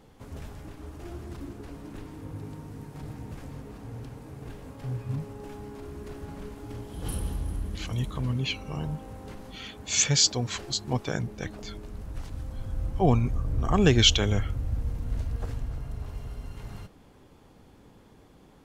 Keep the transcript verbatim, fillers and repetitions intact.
Von hier kommen wir nicht rein. Festung Frostmotte entdeckt. Oh, eine Anlegestelle.